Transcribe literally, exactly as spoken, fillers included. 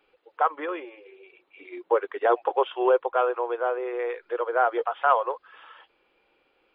un cambio y, y bueno, que ya un poco su época de novedad de, de novedad había pasado, ¿no?